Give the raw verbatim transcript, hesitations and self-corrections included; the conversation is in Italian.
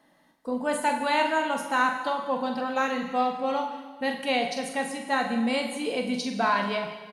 Con questa guerra lo Stato può controllare il popolo perché c'è scarsità di mezzi e di cibarie.